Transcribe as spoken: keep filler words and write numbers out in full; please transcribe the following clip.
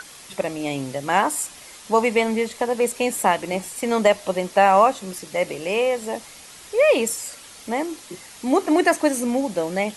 para mim ainda, mas vou vivendo um dia de cada vez, quem sabe, né? Se não der para aposentar, ótimo, se der, beleza. E é isso, né? Muitas coisas mudam, né?